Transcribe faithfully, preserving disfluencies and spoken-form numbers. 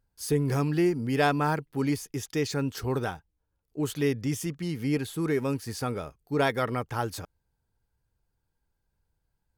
सिङ्घमले Miramar police station छोड्दा उसले DCP वीर सूर्यवंशीसँग कुरा गर्न थाल्छ।